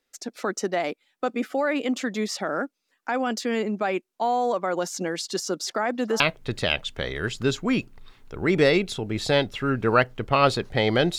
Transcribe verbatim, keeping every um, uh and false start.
t- for today. But before I introduce her, I want to invite all of our listeners to subscribe to this. Back to taxpayers this week. The rebates will be sent through direct deposit payments